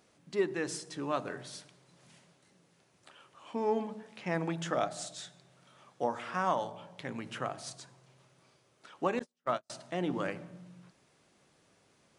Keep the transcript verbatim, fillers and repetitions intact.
did this to others. Whom can we trust? Or how can we trust? What is trust anyway?